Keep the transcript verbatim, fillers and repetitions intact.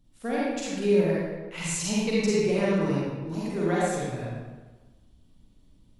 Frank Tregear has taken to gambling like the rest of them.